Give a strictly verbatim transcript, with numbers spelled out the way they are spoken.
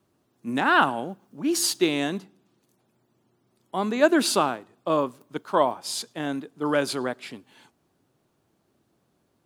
Now we stand on the other side of the cross and the resurrection.